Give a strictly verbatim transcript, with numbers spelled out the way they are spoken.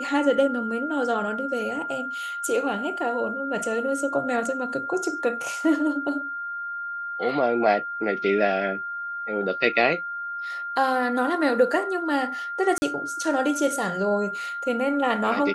hai giờ đêm nó mới mò giò nó đi về á em. Chị hoảng hết cả hồn luôn, mà trời ơi, nuôi sao con mèo sao mà cực quá chừng cực. Ủa mà mà mà chị là em đực hay cái? À, nó là mèo đực á, nhưng mà tức là chị cũng cho nó đi chia sản rồi, thế nên là nó À không. chị